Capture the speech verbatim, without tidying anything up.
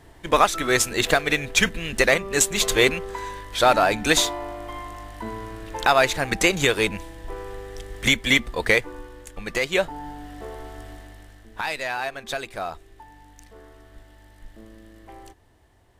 Überrascht gewesen. Ich kann mit den Typen, der da hinten ist, nicht reden. Schade eigentlich. Aber ich kann mit denen hier reden. Blieb, blieb, okay. Und mit der hier? Hi there, I'm Angelica.